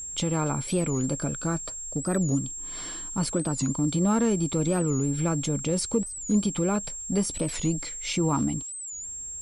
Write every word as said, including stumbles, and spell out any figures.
cereala, fierul de călcat cu cărbuni. Ascultați în continuare editorialul lui Vlad Georgescu, intitulat Despre frig și oameni.